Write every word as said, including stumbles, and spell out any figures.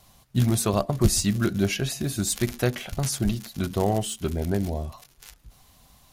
Il me sera impossible de chasser ce spectacle insolite de danse de ma mémoire.